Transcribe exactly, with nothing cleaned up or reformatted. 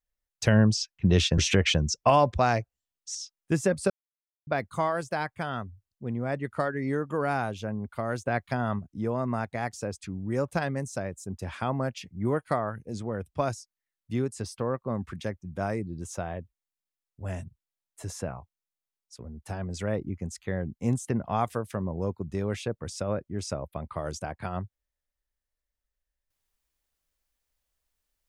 Terms, conditions, restrictions all apply. This episode by Cars dot com. When you add your car to your garage on Cars dot com, you'll unlock access to real-time insights into how much your car is worth. Plus, view its historical and projected value to decide when to sell. So when the time is right, you can secure an instant offer from a local dealership or sell it yourself on Cars dot com.